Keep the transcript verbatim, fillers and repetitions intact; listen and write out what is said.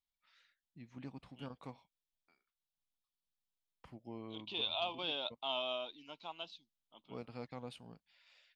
Il voulait retrouver un corps pour... euh, Ok, bah, ah mourir, ouais, quoi. euh, une incarnation, un peu. Ouais, une réincarnation, ouais.